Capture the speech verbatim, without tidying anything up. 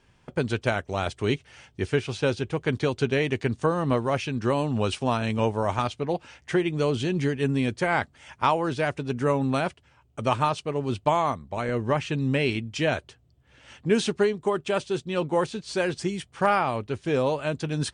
weapons attack last week. The official says it took until today to confirm a Russian drone was flying over a hospital, treating those injured in the attack. Hours after the drone left, the hospital was bombed by a Russian-made jet. New Supreme Court Justice Neil Gorsuch says he's proud to fill Antonin